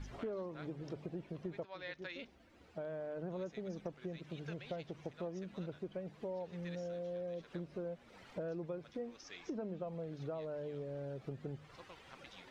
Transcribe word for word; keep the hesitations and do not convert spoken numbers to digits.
Doświadczyliśmy kilka produktów. Rewelacyjnie załatwiłem tysiąc mieszkańców poprawiliśmy bezpieczeństwo ulicy Lubelskiej i zamierzamy iść dalej tym, tym